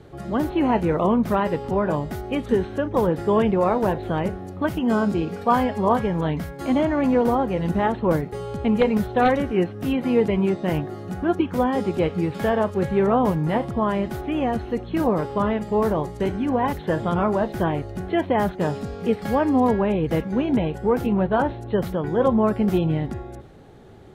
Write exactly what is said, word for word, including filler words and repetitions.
Once you have your own private portal, it's as simple as going to our website, clicking on the Client Login link, and entering your login and password. And getting started is easier than you think. We'll be glad to get you set up with your own NetClient C S Secure client portal that you access on our website. Just ask us. It's one more way that we make working with us just a little more convenient.